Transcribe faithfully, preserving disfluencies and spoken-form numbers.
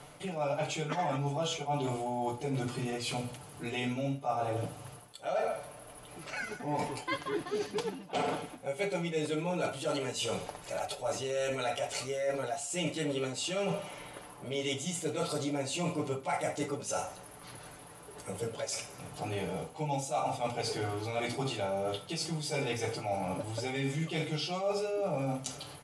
Actuellement un ouvrage sur un de vos thèmes de prédilection, les mondes parallèles. Ah ouais? Oh. En fait, on vit dans un monde à plusieurs dimensions. T'as la troisième, la quatrième, la cinquième dimension, mais il existe d'autres dimensions qu'on ne peut pas capter comme ça. Enfin, presque. Attendez, euh, comment ça, enfin presque? Vous en avez trop dit là. Qu'est-ce que vous savez exactement? Vous avez vu quelque chose? euh...